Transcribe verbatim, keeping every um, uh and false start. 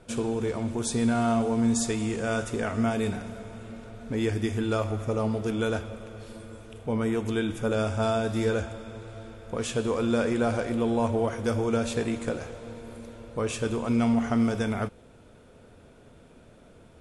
شرور أنفسنا ومن سيئات أعمالنا، من يهده الله فلا مضل له ومن يضلل فلا هادي له، وأشهد أن لا إله إلا الله وحده لا شريك له، وأشهد أن محمدًا عبده